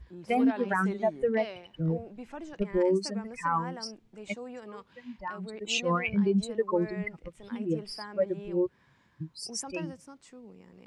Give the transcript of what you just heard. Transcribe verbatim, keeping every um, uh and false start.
الصورة اللي هي سليم ايه وبيفرجوا يعني انستغرام نص العالم they show you انه we live in an ideal world, it's an ideal family و sometimes it's not true يعني